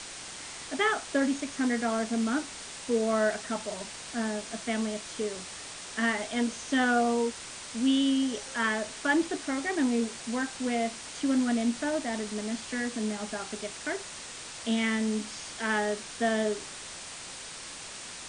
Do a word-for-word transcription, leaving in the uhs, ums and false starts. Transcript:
about thirty-six hundred dollars a month for a couple, uh, a family of two. Uh, and so we uh, fund the program, and we work with two in one Info that administers and mails out the gift cards. And uh, the